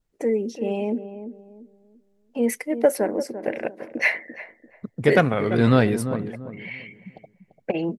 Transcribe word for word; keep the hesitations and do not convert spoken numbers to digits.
Te dije, y es que me pasó algo súper raro. ¿Qué tan raro? De uno a diez, ponle.